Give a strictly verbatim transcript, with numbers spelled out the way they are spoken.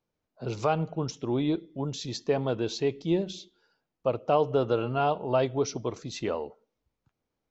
Es van construir un sistema de séquies per tal de drenar l'aigua superficial.